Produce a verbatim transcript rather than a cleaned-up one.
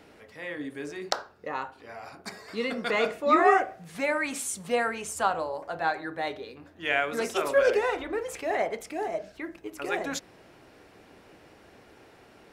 Like, hey, are you busy? Yeah. Yeah. You didn't beg for you it? You were very, very subtle about your begging. Yeah, it was You're a like, subtle it's really beg. good. Your movie's good. It's good. You're, it's I was good. Like, there's